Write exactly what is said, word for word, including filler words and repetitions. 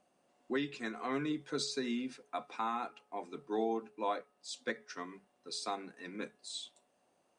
We can only perceive a part of the broad light spectrum the Sun emits.